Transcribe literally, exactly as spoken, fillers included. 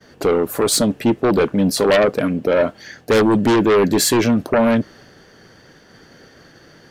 Uh, for some people that means a lot, and uh, that would be their decision point.